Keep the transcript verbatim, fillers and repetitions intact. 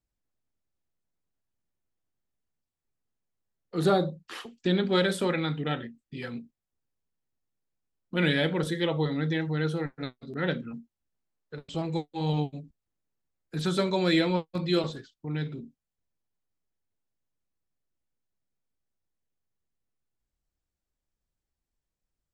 O sea, tiene poderes sobrenaturales, digamos. Bueno, ya de por sí que los Pokémon tienen poderes sobrenaturales, pero esos son como, esos son como, digamos, dioses, ponle tú.